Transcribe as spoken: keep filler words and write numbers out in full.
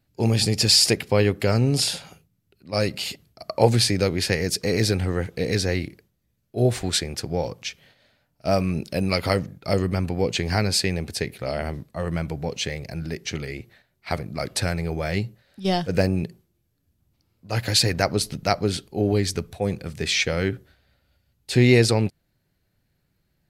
almost need to stick by your guns. Like, obviously, like we say, it's it is an horrific, it is a awful scene to watch. Um, and like I I remember watching Hannah's scene in particular. I, I remember watching and literally having like turning away. Yeah. But then, like I say, that was the, that was always the point of this show. Two years on,